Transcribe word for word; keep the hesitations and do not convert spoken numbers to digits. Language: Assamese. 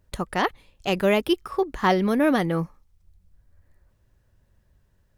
থকা এগৰাকী খুব ভাল মনৰ মানুহ।